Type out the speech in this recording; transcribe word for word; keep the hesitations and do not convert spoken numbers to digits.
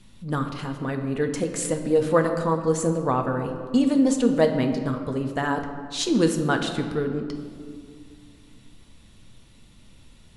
not have my reader take Sepia for an accomplice in the robbery. Even Mister Redmayne did not believe that. She was much too prudent.